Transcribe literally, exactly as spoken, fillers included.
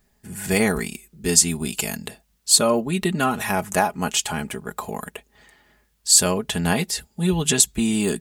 very busy weekend, so we did not have that much time to record. So tonight, we will just be